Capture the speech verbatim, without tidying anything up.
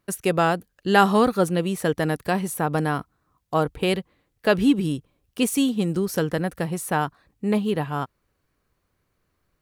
اس کے بعد لاہور غزنوی سلطنت کا حصہ بنا اور پھر کبھی بھی کسی ہندو سلطنت کا حصہ نہیں رہا ۔